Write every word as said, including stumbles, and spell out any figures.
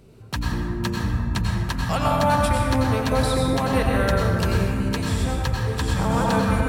All I want you to do is you want it now.